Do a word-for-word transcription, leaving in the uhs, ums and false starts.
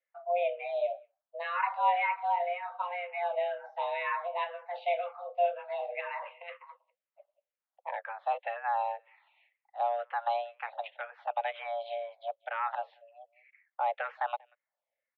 o e-mail. Na hora que eu olhei aquilo ali, eu falei, meu Deus do céu, a vida adulta chegou com tudo mesmo, galera. É, com certeza. Eu também, questão de semana de, de, de prova, assim, ou então semana